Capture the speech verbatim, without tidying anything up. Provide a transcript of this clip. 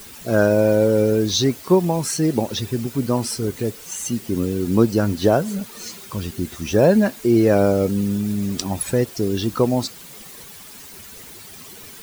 Euh, j'ai commencé, bon, j'ai fait beaucoup de danse classique et moderne jazz quand j'étais tout jeune, et euh, en fait, j'ai commencé